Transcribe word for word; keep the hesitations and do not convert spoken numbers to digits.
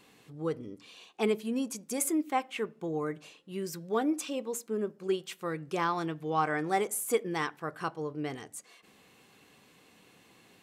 wooden. And if you need to disinfect your board, use one tablespoon of bleach for a gallon of water and let it sit in that for a couple of minutes.